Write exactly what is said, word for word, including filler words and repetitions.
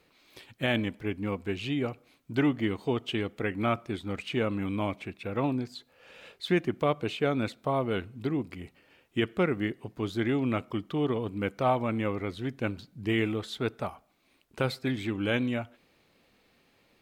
Eni pred njo bežijo, drugi jo hočejo pregnati z norčijami v noči čarovnic. Sveti papež Janez Pavel drugi je prvi opozoril na kulturo odmetavanja v razvitem delu sveta. Ta stil življenja